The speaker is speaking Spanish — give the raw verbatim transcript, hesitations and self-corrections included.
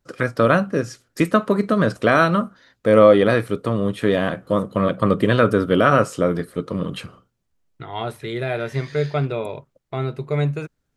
restaurantes, sí está un poquito mezclada, ¿no? Pero yo las disfruto mucho ya, con- con la- cuando tienes las desveladas, las disfruto mucho. No, sí, la verdad, siempre cuando, cuando tú comentas